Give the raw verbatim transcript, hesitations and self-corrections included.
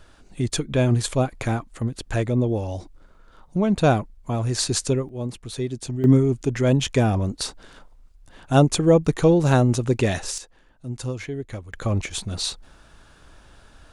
He took down his flat cap from its peg on the wall and went out, while his sister at once proceeded to remove the drenched garments and to rub the cold hands of the guest until she recovered consciousness.